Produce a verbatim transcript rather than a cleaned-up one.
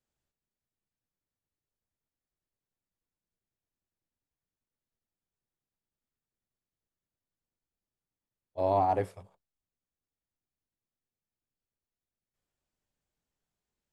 اه عارفها.